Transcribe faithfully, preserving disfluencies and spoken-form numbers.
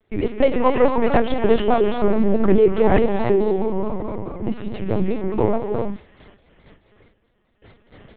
И с этим вопросом я также пришла к своему коллеге Олесю, действительно, жизнь была